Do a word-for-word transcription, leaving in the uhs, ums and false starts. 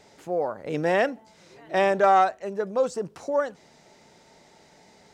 for. Amen? Amen. And, uh, and the most important